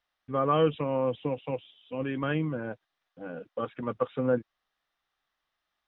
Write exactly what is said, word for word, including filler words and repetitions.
Les valeurs sont, sont, sont, sont les mêmes euh, euh, parce que ma personnalité